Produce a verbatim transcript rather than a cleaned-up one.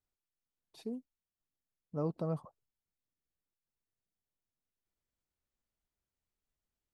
Sí, me gusta mejor.